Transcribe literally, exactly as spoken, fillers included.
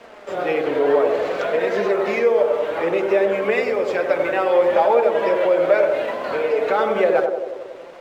del Uruguay. En ese sentido, en este año y medio se ha terminado esta obra, ustedes pueden ver, eh, cambia la